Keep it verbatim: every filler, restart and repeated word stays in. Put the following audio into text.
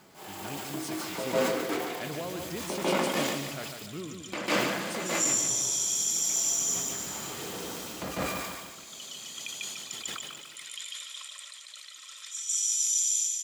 in nineteen sixty-two, and while it did successfully impact the moon, an accident...